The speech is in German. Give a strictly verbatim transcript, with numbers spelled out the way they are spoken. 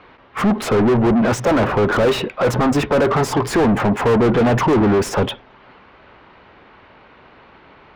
Flugzeuge wurden erst dann erfolgreich, als man sich bei der Konstruktion vom Vorbild der Natur gelöst hat.